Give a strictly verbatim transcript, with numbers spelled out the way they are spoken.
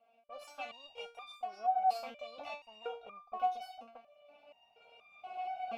L'Australie est à ce jour le seul pays accueillant une compétition.